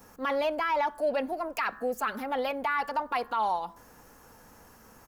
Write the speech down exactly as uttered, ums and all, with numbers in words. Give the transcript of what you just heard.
มันเล่นได้แล้วกูเป็นผู้กำกับกูสั่งให้มันเล่นได้ก็ต้องไปต่อ